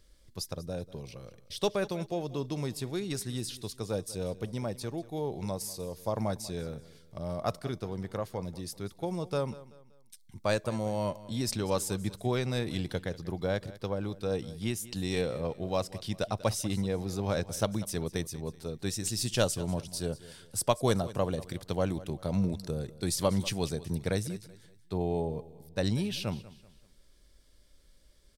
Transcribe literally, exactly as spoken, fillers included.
Пострадаю тоже. Что по этому поводу думаете вы? Если есть что сказать, поднимайте руку. У нас в формате открытого микрофона действует комната. Поэтому, есть ли у вас биткоины или какая-то другая криптовалюта, есть ли у вас какие-то опасения вызывает события вот эти вот, то есть если сейчас вы можете спокойно отправлять криптовалюту кому-то, то есть вам ничего за это не грозит, то в дальнейшем